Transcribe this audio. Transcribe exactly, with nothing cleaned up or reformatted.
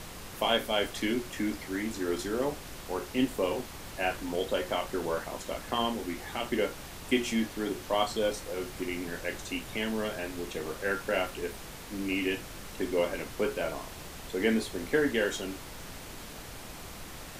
five five two, two three zero zero or info at multicopter warehouse dot com. We'll be happy to get you through the process of getting your X T camera and whichever aircraft, if needed, to go ahead and put that on. So again, this has been Kerry Garrison.